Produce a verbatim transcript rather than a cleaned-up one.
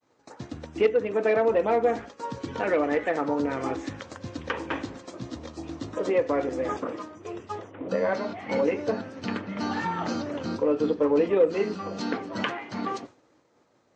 ciento cincuenta gramos de masa, una rebanadita de jamón nada más. Así de fácil, vean. Le agarro la bolita con nuestro super bolillo dos mil.